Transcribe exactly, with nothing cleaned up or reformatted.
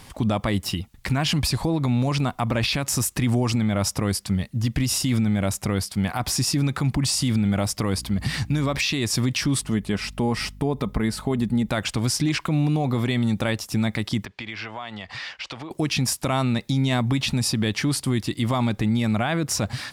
куда пойти. К нашим психологам можно обращаться с тревожными расстройствами, депрессивными расстройствами, обсессивно-компульсивными расстройствами. Ну и вообще, если вы чувствуете, что что-то происходит не так, что вы слишком много времени тратите на какие-то переживания, что вы очень странно и необычно себя чувствуете, и вам это не нравится,